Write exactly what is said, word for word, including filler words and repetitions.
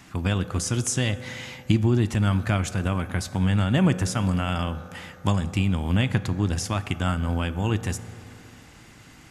veliko srce i budite nam, kao što je Davorka spomenula, nemojte samo na Valentinovu, neka to bude svaki dan, ovaj, volite